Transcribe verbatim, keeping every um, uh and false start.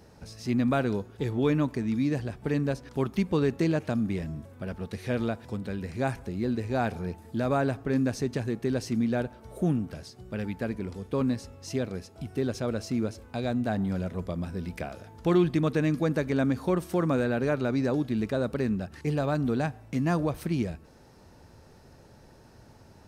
Sin embargo, es bueno que dividas las prendas por tipo de tela también. Para protegerla contra el desgaste y el desgarre, lava las prendas hechas de tela similar juntas para evitar que los botones, cierres y telas abrasivas hagan daño a la ropa más delicada. Por último, ten en cuenta que la mejor forma de alargar la vida útil de cada prenda es lavándola en agua fría.